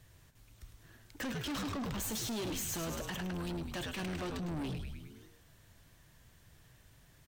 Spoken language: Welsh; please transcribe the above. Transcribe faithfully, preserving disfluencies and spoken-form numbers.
Cliciwch o gwmpas y llun isod er mwyn darganfod mwy.